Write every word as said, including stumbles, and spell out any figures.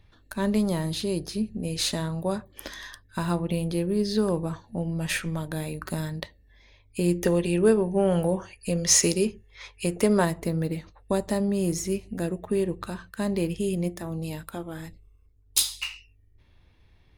kandi enyanja egi neshangwa aha burengye bw'eizooba omu mashuma ga Uganda. Eyetoreirwe ebibungo, emisiri etematemire kukwata amaizi garikwiruka kandi eri haihi n'etawuni ya Kabale.